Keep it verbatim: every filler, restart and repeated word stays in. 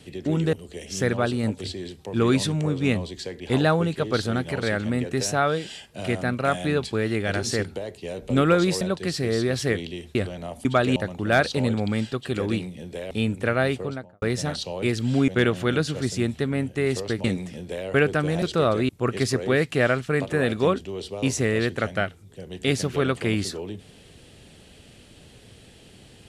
hunde ser valiente. Lo hizo muy bien. Es la única persona que realmente sabe qué tan rápido puede llegar a ser. No lo he visto en lo que se debe hacer. Y valiente en el momento que lo vi. Entrar ahí con la cabeza es muy, pero fue lo suficientemente expectante. Pero también es todavía, porque se puede quedar al frente del gol y se debe tratar. Eso fue lo que hizo.